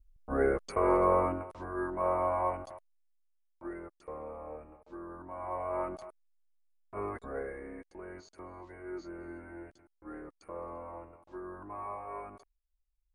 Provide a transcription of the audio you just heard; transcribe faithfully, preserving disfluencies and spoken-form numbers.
Ripton, Vermont. Ripton, Vermont. A great place to visit. Ripton, Vermont.